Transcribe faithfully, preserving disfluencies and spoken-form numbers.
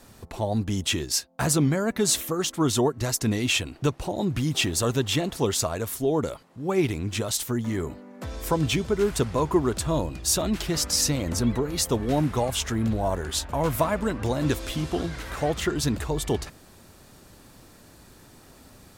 Palm Beaches. As America's first resort destination, the Palm Beaches are the gentler side of Florida, waiting just for you. From Jupiter to Boca Raton, sun-kissed sands embrace the warm Gulf Stream waters. Our vibrant blend of people, cultures, and coastal towns